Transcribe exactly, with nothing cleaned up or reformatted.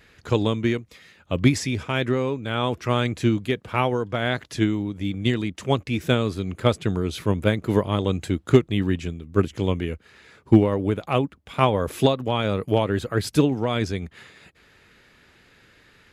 Columbia. Uh, B C Hydro now trying to get power back to the nearly twenty thousand customers from Vancouver Island to Kootenay region of British Columbia who are without power. Flood waters are still rising.